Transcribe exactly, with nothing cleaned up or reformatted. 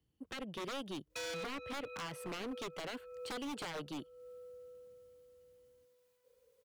पर गिरेगी या फिर आसमान की तरफ चली जाएगी।